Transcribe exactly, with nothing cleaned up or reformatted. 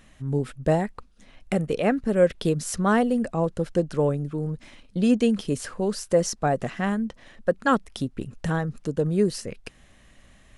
moved back, and the emperor came smiling out of the drawing room, leading his hostess by the hand, but not keeping time to the music.